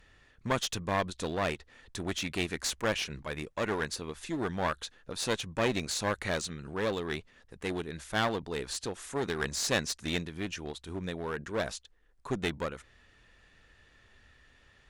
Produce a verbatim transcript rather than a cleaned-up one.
much to Bob's delight, to which he gave expression by the utterance of a few remarks of such biting sarcasm and raillery that they would infallibly have still further incensed the individuals to whom they were addressed, could they but have